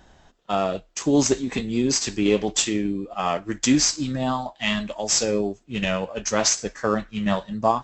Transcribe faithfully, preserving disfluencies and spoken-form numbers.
uh, tools that you can use to be able to uh, reduce email and also, you know, address the current email inbox.